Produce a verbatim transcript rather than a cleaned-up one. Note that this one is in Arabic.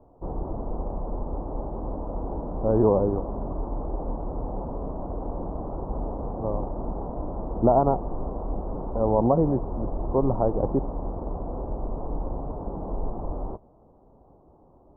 ايوه ايوه. اه. لا انا آه، والله مش مش كل حاجه اكيد.